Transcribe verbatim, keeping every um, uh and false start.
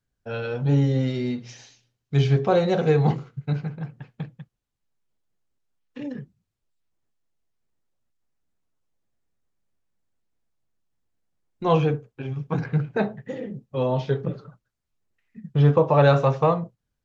Euh, mais, mais je vais pas l'énerver, moi. Non, je vais, je vais pas... Bon, je vais pas, je vais pas parler à sa femme.